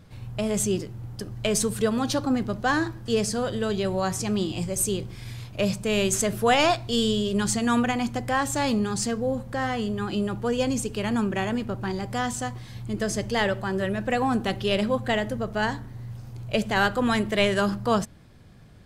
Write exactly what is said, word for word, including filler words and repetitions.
Es decir, eh, sufrió mucho con mi papá y eso lo llevó hacia mí. Es decir, este, se fue y no se nombra en esta casa y no se busca y no, y no podía ni siquiera nombrar a mi papá en la casa. Entonces, claro, cuando él me pregunta, ¿quieres buscar a tu papá? Estaba como entre dos cosas.